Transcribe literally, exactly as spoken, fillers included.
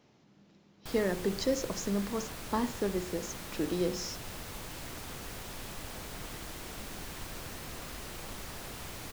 Here are pictures of Singapore's bus services through the years.